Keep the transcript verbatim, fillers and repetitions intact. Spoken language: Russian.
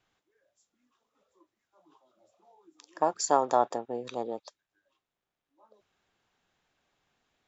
как солдаты выглядят